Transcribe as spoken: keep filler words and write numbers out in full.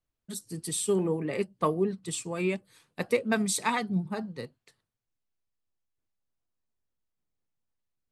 فرصة الشغل ولقيت طولت شوية، هتبقى مش قاعد مهدد.